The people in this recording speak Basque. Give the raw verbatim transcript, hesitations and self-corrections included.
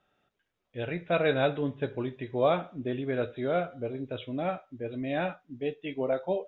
Herritarren ahalduntze politikoa, deliberazioa, berdintasuna bermea, behetik gorako